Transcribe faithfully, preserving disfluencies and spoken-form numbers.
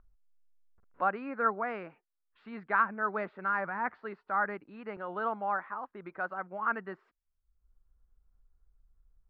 But either way, she's gotten her wish, and I've actually started eating a little more healthy because I've wanted to